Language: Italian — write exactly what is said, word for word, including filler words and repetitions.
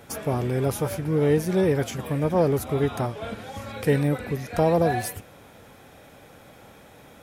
spalle e la sua figura esile era circondata dall'oscurità che ne occultava la vista.